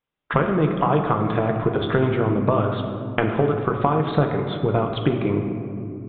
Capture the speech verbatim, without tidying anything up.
Try to make eye contact with a stranger on the bus and hold it for five seconds without speaking.